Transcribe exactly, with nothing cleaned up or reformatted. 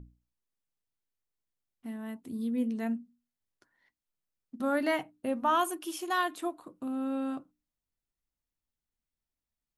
Evet, iyi bildin. Böyle e, bazı kişiler çok e,